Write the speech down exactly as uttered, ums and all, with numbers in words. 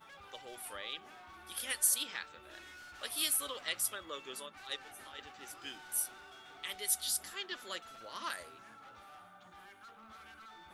the whole frame, you can't see half of it. Like, he has little X-Men logos on either side of his boots. And it's just kind of like, why?